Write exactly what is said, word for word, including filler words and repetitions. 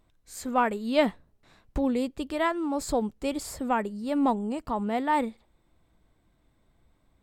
Svelge. Politikeren må somtid svelge mange kameler.